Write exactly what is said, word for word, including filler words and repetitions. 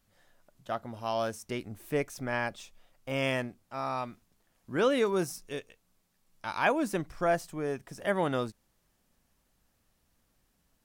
Giacomo Hollis, Dayton Fix match. And um, really it was, it, I was impressed with, because everyone knows